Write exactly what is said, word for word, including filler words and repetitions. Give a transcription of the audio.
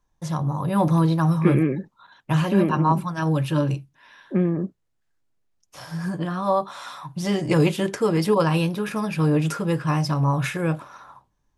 小猫，因为我朋友经常会回国，嗯然后他就会把猫嗯嗯放在我这里。嗯然后我记得有一只特别，就我来研究生的时候，有一只特别可爱的小猫，是